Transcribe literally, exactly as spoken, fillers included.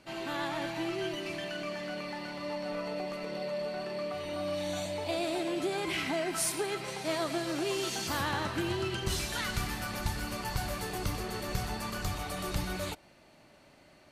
And it hurts with every heartbeat.